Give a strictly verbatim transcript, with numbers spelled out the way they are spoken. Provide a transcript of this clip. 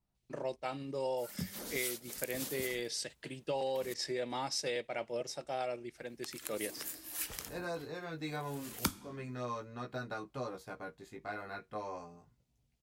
rotando eh, diferentes escritores y demás eh, para poder sacar diferentes historias. Era, era digamos, un, un cómic no, no tan de autor, o sea, participaron hartos